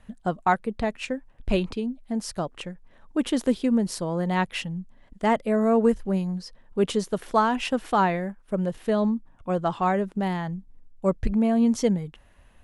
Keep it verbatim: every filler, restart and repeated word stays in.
of architecture, painting, and sculpture, which is the human soul in action, that arrow with wings, which is the flash of fire from the film or the heart of man, or Pygmalion's image.